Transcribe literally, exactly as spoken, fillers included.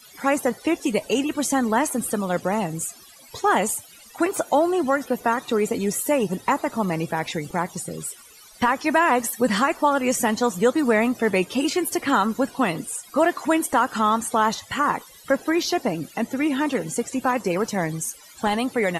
priced at fifty to eighty percent less than similar brands. Plus, Quince only works with factories that use safe and ethical manufacturing practices. Pack your bags with high-quality essentials you'll be wearing for vacations to come with Quince. Go to quince.com slash pack for free shipping and three hundred sixty-five day returns. Planning for your